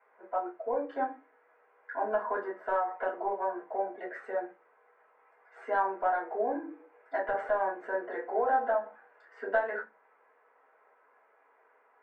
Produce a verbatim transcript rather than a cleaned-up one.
Бангкоке. Он находится в торговом комплексе Siam Paragon. Это в самом центре города. Сюда легко